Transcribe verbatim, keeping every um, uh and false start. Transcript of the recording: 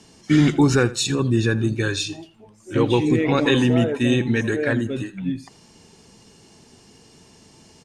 Une ossature déjà dégagée, le recrutement est limité mais de qualité.